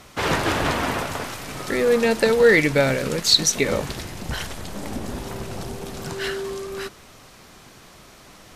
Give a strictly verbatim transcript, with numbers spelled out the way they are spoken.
Really not that worried about it. Let's just go.